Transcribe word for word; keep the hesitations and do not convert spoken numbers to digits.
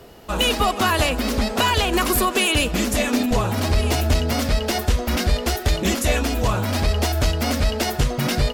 Nipo pale, pale na kusubiri. Nitembwa, nitembwa.